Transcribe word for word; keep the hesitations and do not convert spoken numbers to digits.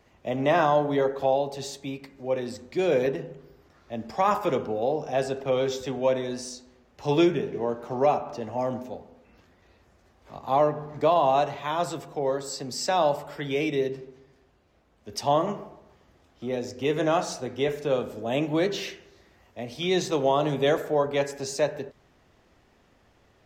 And now we are called to speak what is good and profitable as opposed to what is polluted or corrupt and harmful. Our God has, of course, himself created the tongue. He has given us the gift of language, and he is the one who therefore gets to set the